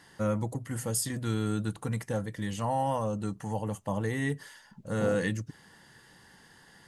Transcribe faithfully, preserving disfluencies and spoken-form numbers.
euh, beaucoup plus facile de, de te connecter avec les gens, euh, de pouvoir leur parler. Euh, et du coup,